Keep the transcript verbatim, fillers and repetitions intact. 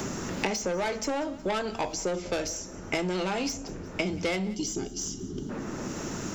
As a writer, one observes first, analyzes, and then decides.